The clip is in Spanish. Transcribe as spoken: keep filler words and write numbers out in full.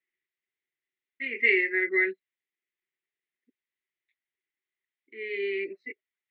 Sí, sí, tal cual. Y sí,